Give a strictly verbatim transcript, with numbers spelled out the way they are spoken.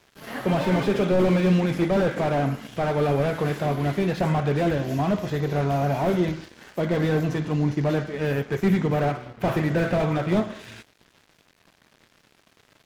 Como así hemos hecho todos los medios municipales para, para colaborar con esta vacunación, ya sean materiales o humanos, pues si hay que trasladar a alguien, o hay que abrir algún centro municipal específico para facilitar esta vacunación.